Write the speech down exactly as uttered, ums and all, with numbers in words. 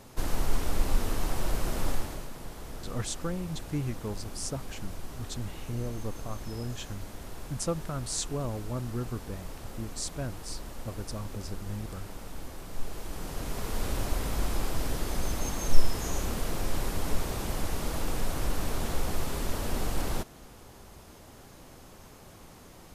are strange vehicles of suction which inhale the population and sometimes swell one riverbank at the expense of its opposite neighbor.